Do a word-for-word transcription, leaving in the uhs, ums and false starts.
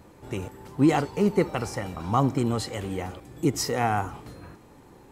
We are eighty percent mountainous area. It's uh,